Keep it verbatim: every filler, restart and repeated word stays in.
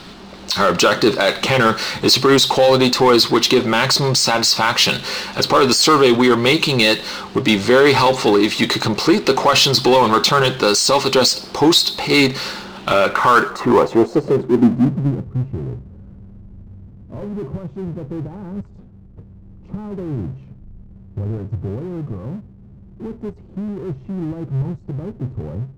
Our objective at Kenner is to produce quality toys which give maximum satisfaction. As part of the survey we are making, it would be very helpful if you could complete the questions below and return it the self-addressed postpaid uh, card to us. Your assistance will be deeply appreciated. All of the questions that they've asked: child age, whether it's a boy or a girl, what does he or she like most about the toy,